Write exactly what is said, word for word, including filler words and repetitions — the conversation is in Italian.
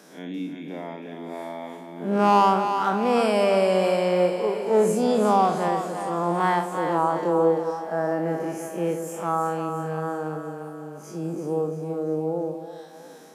No, a me così no, cioè non ho mai affogato eh, la mia tristezza in... sì, tipo,